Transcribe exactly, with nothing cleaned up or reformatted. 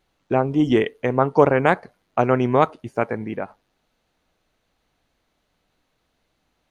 Langile emankorrenak anonimoak izaten dira.